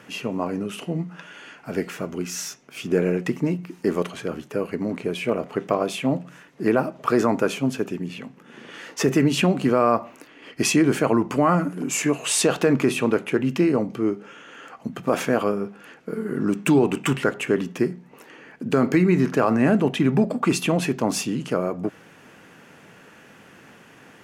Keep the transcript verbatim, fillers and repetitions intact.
sur Mare Nostrum, avec Fabrice, fidèle à la technique, et votre serviteur Raymond qui assure la préparation et la présentation de cette émission. Cette émission qui va essayer de faire le point sur certaines questions d'actualité. On peut, on peut pas faire euh, le tour de toute l'actualité d'un pays méditerranéen dont il est beaucoup question ces temps-ci, qui a beaucoup